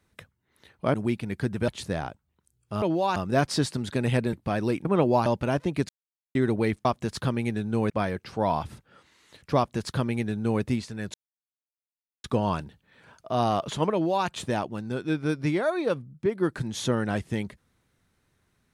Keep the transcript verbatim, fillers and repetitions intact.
Well, a week, and it could develop that. Uh, um, that system's going to head in by late. I'm going to while, but I think it's steered away from that's coming into north by a trough, trough that's coming into northeast, and it's gone. Uh, so I'm going to watch that one. The, the the the area of bigger concern, I think,